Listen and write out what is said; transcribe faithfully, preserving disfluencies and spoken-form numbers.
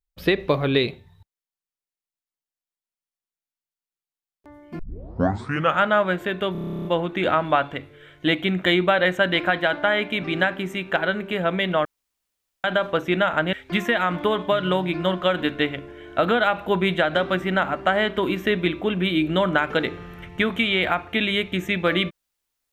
से पहले। ना ना वैसे तो बहुत ही आम बात है, लेकिन कई बार ऐसा देखा जाता है कि बिना किसी कारण के हमें ज़्यादा पसीना आने, जिसे आमतौर पर लोग इग्नोर कर देते हैं। अगर आपको भी ज़्यादा पसीना आता है तो इसे बिल्कुल भी इग्नोर ना करें, क्योंकि ये आपके लिए किसी बड़ी